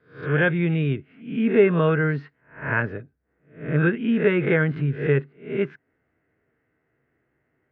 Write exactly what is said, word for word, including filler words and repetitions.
whatever you need, eBay Motors has it. And with eBay Guaranteed Fit, it's